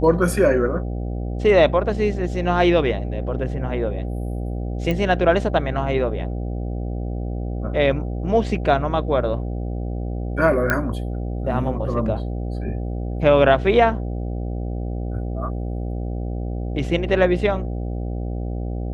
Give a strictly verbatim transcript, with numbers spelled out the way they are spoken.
Deportes sí hay, ¿verdad? Sí, de deporte sí, sí, sí nos ha ido bien. De deporte sí nos ha ido bien. Ciencia y naturaleza también nos ha ido bien. Ah, Eh, música, no me acuerdo. déjalo, deja música. A mí me Dejamos gusta la música. música. Sí. Geografía Ah, y cine y televisión.